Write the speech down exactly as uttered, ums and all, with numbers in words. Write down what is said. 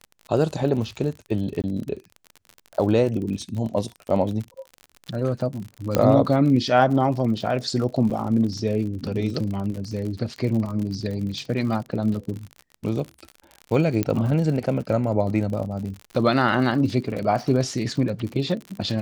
قدرت احل مشكله ال... الاولاد واللي سنهم اصغر، فاهم قصدي؟ ايوه طبعا، وبعدين هو ف كمان مش قاعد معاهم، فمش عارف سلوكهم بقى عامل ازاي، بالظبط وطريقتهم عامله ازاي، وتفكيرهم عامل ازاي، مش فارق مع الكلام ده كله. بالظبط. بقول لك ايه، طب ما اه هننزل نكمل كلام مع بعضينا بقى بعدين. طب انا انا عندي فكره، ابعت لي بس اسم الابلكيشن عشان